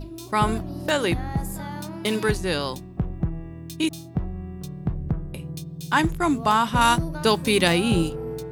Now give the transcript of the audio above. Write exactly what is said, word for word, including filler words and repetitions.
from Felipe in Brazil. He, I'm from Barra do Piraí,